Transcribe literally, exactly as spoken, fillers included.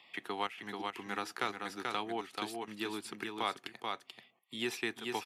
вашими глупыми рассказами до того, что с ним делаются припадки. Если это